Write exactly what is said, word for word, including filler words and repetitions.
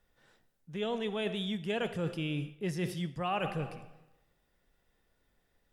The only way that you get a cookie is if you brought a cookie.